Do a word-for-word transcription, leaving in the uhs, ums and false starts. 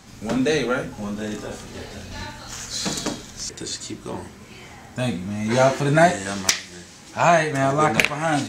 One day, right? One day, definitely get that. Just keep going. Thank you, man. You out for the night? Yeah, I'm out, man. All right, man. I'll lock up behind you.